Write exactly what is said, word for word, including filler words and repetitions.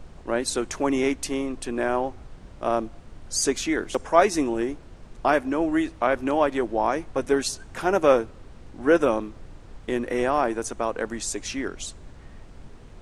right? So twenty eighteen to now, um, six years. Surprisingly, I have no re I have no idea why, but there's kind of a rhythm in A I that's about every six years.